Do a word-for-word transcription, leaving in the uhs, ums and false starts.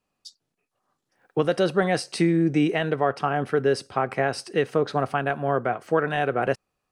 Well, that does bring us to the end of our time for this podcast. If folks want to find out more about Fortinet, about